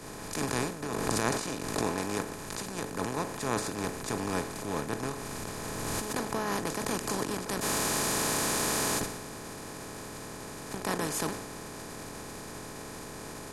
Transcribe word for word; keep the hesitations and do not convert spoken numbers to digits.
tìm thấy được giá trị của nghề nghiệp, trách nhiệm đóng góp cho sự nghiệp trồng người của đất nước. Năm qua để các thầy cô yên tâm nâng cao đời sống